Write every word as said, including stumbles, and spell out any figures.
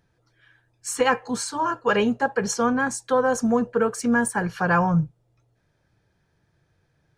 Se acusó a cuarenta personas, todas muy próximas al faraón.